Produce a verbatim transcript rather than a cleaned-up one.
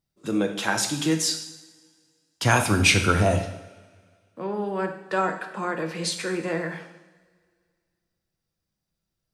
The McCaskey kids? Catherine shook her head. Oh, a dark part of history there.